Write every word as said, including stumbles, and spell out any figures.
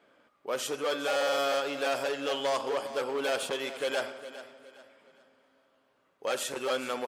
وأشهد أن لا إله إلا الله وحده لا شريك له، وأشهد أن